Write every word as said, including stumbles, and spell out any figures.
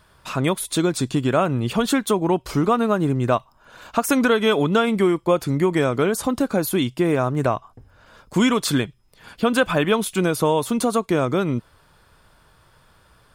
방역수칙을 지키기란 현실적으로 불가능한 일입니다. 학생들에게 온라인 교육과 등교 계약을 선택할 수 있게 해야 합니다. 구일오칠님, 현재 발병 수준에서 순차적 계약은